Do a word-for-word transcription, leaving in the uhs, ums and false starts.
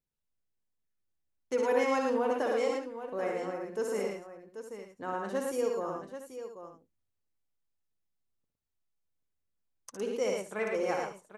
¿Te pone mal humor también? Bueno, bueno, entonces, no, no, yo sigo con, yo sigo con, ¿viste? Es re peleado.